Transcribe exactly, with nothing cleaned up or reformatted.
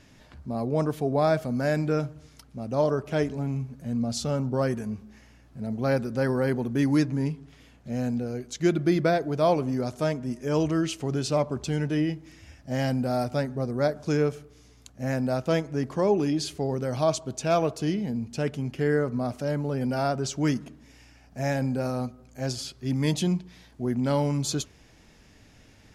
my wonderful wife, Amanda, my daughter, Caitlin, and my son, Braden. And I'm glad that they were able to be with me. And uh, it's good to be back with all of you. I thank the elders for this opportunity. And uh, I thank Brother Ratcliffe. And I thank the Crowleys for their hospitality and taking care of my family and I this week. And uh, as he mentioned, we've known Sister